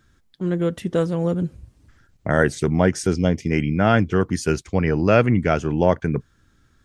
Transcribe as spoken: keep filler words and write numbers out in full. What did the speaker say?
I'm gonna go two thousand eleven. All right, so Mike says nineteen eighty-nine. Derpy says twenty eleven. You guys are locked in the